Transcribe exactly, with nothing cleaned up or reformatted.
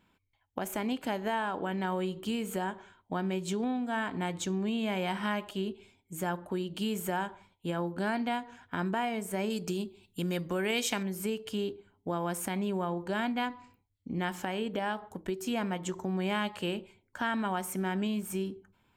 Wasanii kadhaa wanaoigiza wamejiunga na Jumuiya ya Haki za Kuigiza ya Uganda, ambayo zaidi imeboresha muziki wa wasanii wa Uganda na faida kupitia majukumu yake kama wasimamizi